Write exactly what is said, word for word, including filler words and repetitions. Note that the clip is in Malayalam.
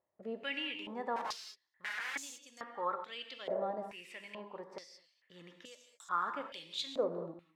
വിപണി ഇടിഞ്ഞതോടെ വരാനിരിക്കുന്ന കോർപ്പറേറ്റ് വരുമാന സീസണിനെ കുറിച്ച് എനിക്ക് ആകെ ടെൻഷൻ തോന്നുന്നു.